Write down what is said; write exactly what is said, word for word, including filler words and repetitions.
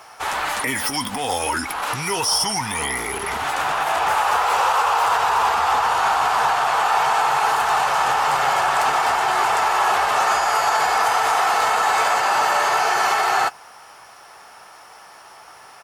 El fútbol nos une.